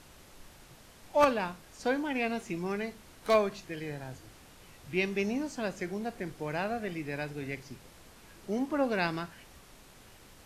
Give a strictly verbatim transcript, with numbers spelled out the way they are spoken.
Hola, soy Mariana Simone, coach de liderazgo. Bienvenidos a la segunda temporada de Liderazgo y Éxito, un programa